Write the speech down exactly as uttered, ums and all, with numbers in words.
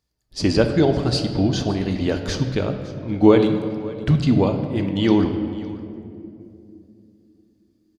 Ses affluents principaux sont les rivières Xuka, Nguali, Tutiwa et Mniolo.